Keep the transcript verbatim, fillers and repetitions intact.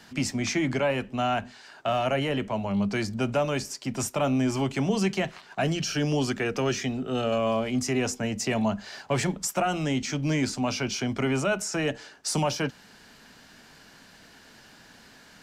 письма. Еще играет на э, рояле, по-моему. То есть доносятся какие-то странные звуки музыки. А Ницше и музыка — это очень э, интересная тема. В общем, странные, чудные, сумасшедшие импровизации, сумасшедшие...